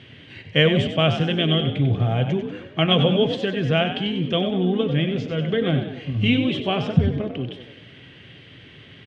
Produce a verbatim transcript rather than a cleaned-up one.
É, o espaço ele é menor do que o rádio, mas nós vamos oficializar que então o Lula vem da cidade de Uberlândia. Uhum. E o espaço é aberto para todos.